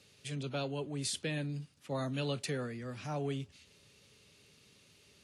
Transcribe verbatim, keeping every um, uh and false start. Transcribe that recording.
about what we spend for our military or how we